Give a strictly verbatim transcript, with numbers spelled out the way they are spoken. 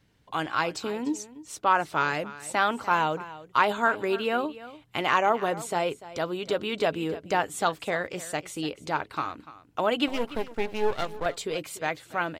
on iTunes, Spotify, SoundCloud, iHeartRadio, and at our website, w w w dot self care is sexy dot com. I want to give you a quick preview of what to expect from